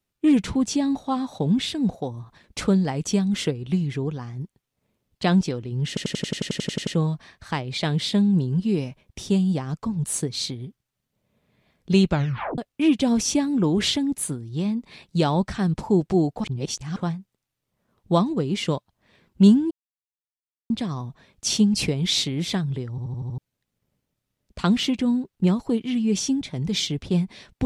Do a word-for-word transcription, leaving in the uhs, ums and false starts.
日出江花红胜火，春来江水绿如蓝。张九龄说：“海上生明月，天涯共此时。”里边日照香炉生紫烟，遥看瀑布挂月霞川。王维说：“明照清泉石上流。”唐诗中描绘日月星辰的诗篇不